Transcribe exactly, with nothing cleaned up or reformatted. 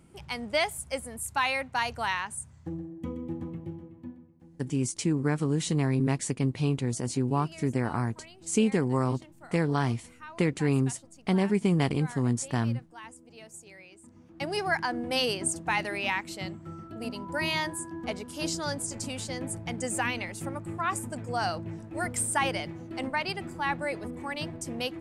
And this is inspired by glass. These two revolutionary Mexican painters, as you walk through their art, see their world, their life, their dreams, and everything that influenced them. And we were amazed by the reaction. Leading brands, educational institutions, and designers from across the globe were excited and ready to collaborate with Corning to make